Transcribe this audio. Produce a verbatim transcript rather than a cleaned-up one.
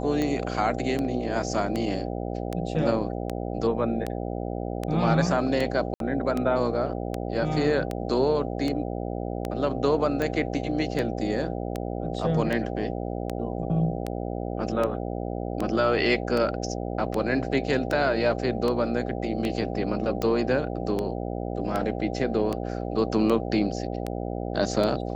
कोई hard game नहीं है, आसानी है। अच्छा। मतलब दो बंदे तुम्हारे हाँ सामने एक अपोनेंट बंदा होगा या हाँ फिर दो टीम, मतलब दो बंदे की टीम भी खेलती है अच्छा अपोनेंट पे। तो हाँ मतलब मतलब एक अपोनेंट भी खेलता है या फिर दो बंदे की टीम भी खेलती है, मतलब दो इधर दो तुम्हारे पीछे, दो दो तुम लोग टीम से, ऐसा